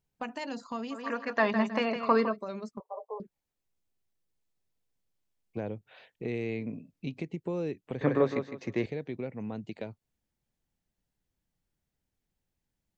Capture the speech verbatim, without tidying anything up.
Parte de los hobbies, creo que también este hobby lo podemos compartir. Claro. Eh, ¿y qué tipo de, por ejemplo, si, si te dijera película romántica,